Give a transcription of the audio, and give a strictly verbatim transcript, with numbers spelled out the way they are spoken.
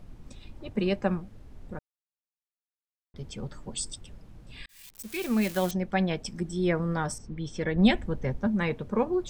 И при этом вот эти вот хвостики. Теперь мы должны понять, где у нас бисера нет. Вот это, на эту проволочку.